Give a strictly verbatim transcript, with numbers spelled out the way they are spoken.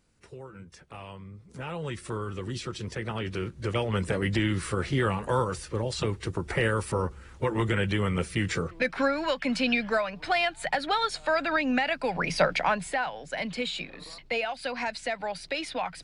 important, um, not only for the research and technology de development that we do for here on Earth, but also to prepare for what we're going to do in the future. The crew will continue growing plants as well as furthering medical research on cells and tissues. They also have several spacewalks